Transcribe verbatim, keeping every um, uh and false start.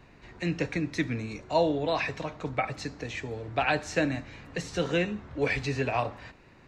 انت كنت تبني او راح تركب بعد ستة شهور بعد سنة، استغل واحجز العرض.